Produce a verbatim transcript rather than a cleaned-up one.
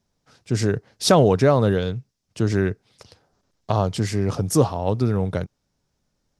就是像我这样的人，就是啊，就是很自豪的那种感觉。